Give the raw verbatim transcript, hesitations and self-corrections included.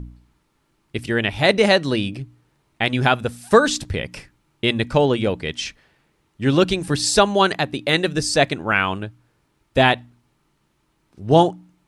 if you're in a head-to-head league and you have the first pick in Nikola Jokic, you're looking for someone at the end of the second round that won't